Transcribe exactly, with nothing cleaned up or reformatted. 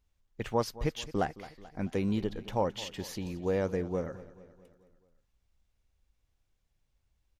It was pitch black, and they needed a torch to see where they were.